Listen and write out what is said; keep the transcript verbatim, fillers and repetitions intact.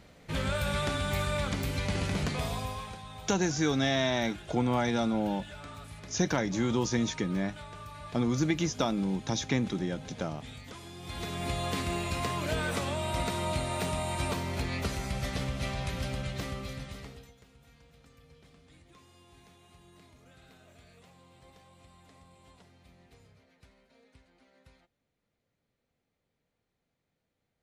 ですよね、この間の世界柔道選手権ね、あのウズベキスタンのタシュケントでやってた。